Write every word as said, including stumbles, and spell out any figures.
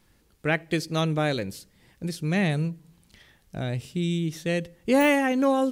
practice nonviolence. And this man, uh, he said, yeah, yeah, I know all